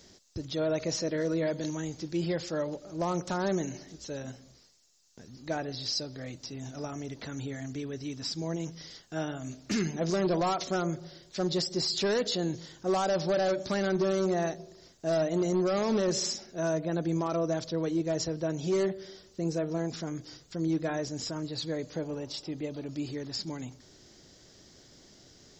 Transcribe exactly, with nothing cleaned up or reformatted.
It's a joy, like I said earlier. I've been wanting to be here for a, a long time, and it's a God is just so great to allow me to come here and be with you this morning. Um, I've learned a lot from from just this church, and a lot of what I plan on doing at, uh, in, in Rome is uh, going to be modeled after what you guys have done here, things I've learned from, from you guys, and so I'm just very privileged to be able to be here this morning.